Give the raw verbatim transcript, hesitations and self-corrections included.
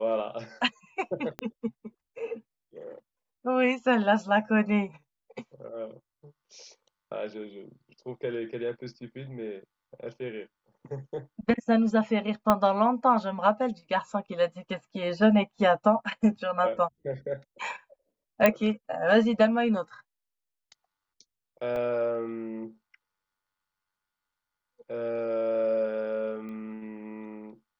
Voilà. Oui, celle-là, je la connais. Voilà. Ah, je, je- je trouve qu'elle est, qu'elle est un peu stupide, mais elle fait rire. Ben, ça nous a fait rire pendant longtemps. Je me rappelle du garçon qui l'a dit qu'est-ce qui est jeune et qui attend. Ouais. Jonathan. Ok, euh, vas-y, donne-moi une autre. Euh, euh,